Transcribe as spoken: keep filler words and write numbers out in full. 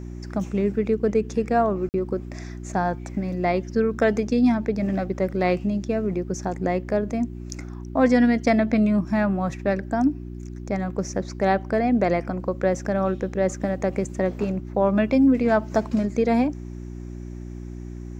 तो complete video को देखिएगा और वीडियो को साथ में लाइक ज़रूर कर दीजिए। यहाँ पे जिन्होंने अभी तक लाइक नहीं किया वीडियो को साथ लाइक कर दें, और जो मेरे चैनल पे न्यू है मोस्ट वेलकम। चैनल को सब्सक्राइब करें, बेल आइकन को प्रेस करें, ऑल पे प्रेस करें ताकि इस तरह की इंफॉर्मेटिव वीडियो आप तक मिलती रहे।